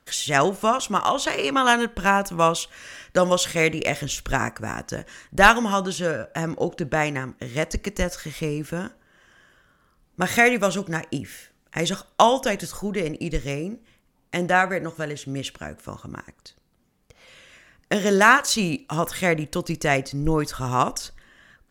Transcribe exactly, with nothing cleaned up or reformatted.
zelf was. Maar als hij eenmaal aan het praten was, dan was Gerdy echt een spraakwater. Daarom hadden ze hem ook de bijnaam Retteketet gegeven. Maar Gerdy was ook naïef. Hij zag altijd het goede in iedereen en daar werd nog wel eens misbruik van gemaakt. Een relatie had Gerdy tot die tijd nooit gehad.